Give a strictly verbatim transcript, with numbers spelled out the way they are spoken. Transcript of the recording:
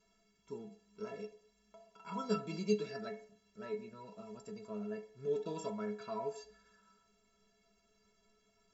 to like I want the ability to have like like you know uh, what's that thing called like motors on my calves.